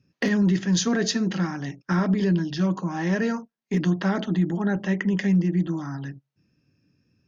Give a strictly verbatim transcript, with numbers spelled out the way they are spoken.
È un difensore centrale, abile nel gioco aereo e dotato di buona tecnica individuale.